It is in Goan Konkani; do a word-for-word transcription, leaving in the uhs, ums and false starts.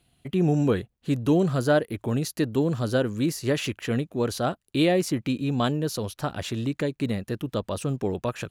टी मुंबय ही दोन हजार एकुणीस ते दोन हजार वीस ह्या शिक्षणीक वर्सा एआयसीटीई मान्य संस्था आशिल्ली काय कितें तें तूं तपासून पळोवपाक शकता?